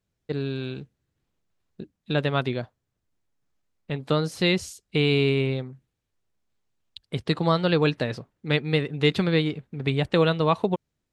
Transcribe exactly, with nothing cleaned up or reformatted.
el- la temática. Entonces, eh, estoy como dándole vuelta a eso. Me, me- de hecho, me, pill- me pillaste volando bajo